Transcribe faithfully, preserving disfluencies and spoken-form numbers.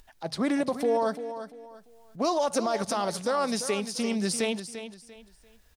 I tweeted it before. Will Lutz and Michael Thomas, if they're on the Saints team, the Saints